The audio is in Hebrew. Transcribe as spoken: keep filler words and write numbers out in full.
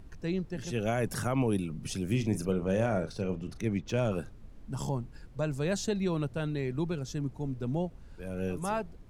קטעים תכף... שראה את חמויל של ויז'ניץ בלוויה, עכשיו דודקביץ' שר. נכון. בלוויה של יהונתן לובר, השם מקום דמו, עמד